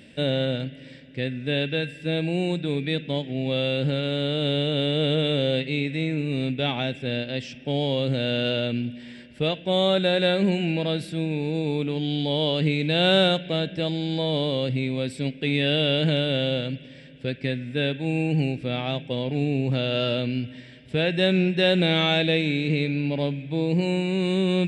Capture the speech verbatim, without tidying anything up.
كذبت ثمود بطغواها إذ انبعث أشقاها فقال لهم رسول الله ناقة الله وسقياها فكذبوه فعقروها فدمدم عليهم ربهم